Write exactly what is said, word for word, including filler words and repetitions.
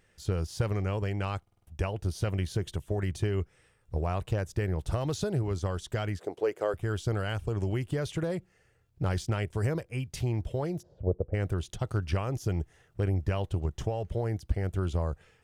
So seven and oh. They knocked Delta seventy-six to forty-two. The Wildcats' Daniel Thomason, who was our Scotty's Complete Car Care Center Athlete of the Week yesterday. Nice night for him. eighteen points with the Panthers. Tucker Johnson leading Delta with twelve points. Panthers are